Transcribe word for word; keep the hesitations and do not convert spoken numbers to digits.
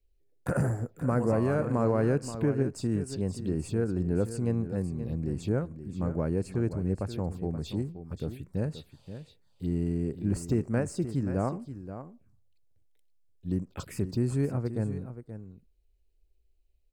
Maguire Maguire tu peux tu tu une blessure Lindelof tu une une blessure Maguire tu peux retourner partir en forme aussi à ton fitness et le statement c'est qu'il a accepté jouer avec un